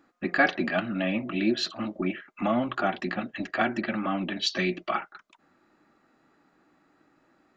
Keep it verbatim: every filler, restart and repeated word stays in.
The Cardigan name lives on with Mount Cardigan and Cardigan Mountain State Park.